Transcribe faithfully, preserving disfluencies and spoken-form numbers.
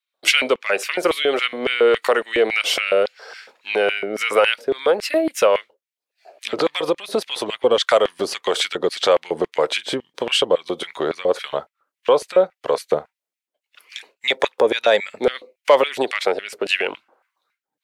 przyszedłem do Państwa, więc rozumiem, że my korygujemy nasze zeznania w tym momencie i co? To w bardzo prosty sposób. Nakładasz karę w wysokości tego, co trzeba było wypłacić i proszę bardzo, dziękuję, załatwione. Proste? Proste. Nie podpowiadajmy. No, Paweł, już nie patrz na ciebie z podziwiem.